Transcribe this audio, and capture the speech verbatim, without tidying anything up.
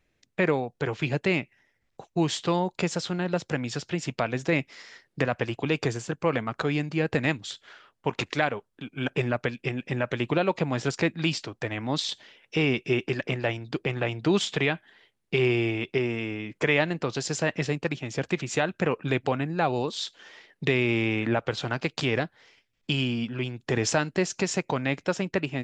Pero, pero fíjate, justo que esa es una de las premisas principales de, de la película y que ese es el problema que hoy en día tenemos. Porque claro, la- en la, pel- en, en la película lo que muestra es que, listo, tenemos eh, eh, en, la, en la indu- en la industria, eh, eh, crean entonces esa, esa inteligencia artificial, pero le ponen la voz de la persona que quiera y lo interesante es que se conecta esa inteligencia